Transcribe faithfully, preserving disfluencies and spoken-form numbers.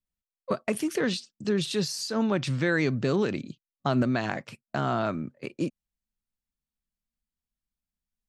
Well, I think there's there's just so much variability on the Mac. Um, it,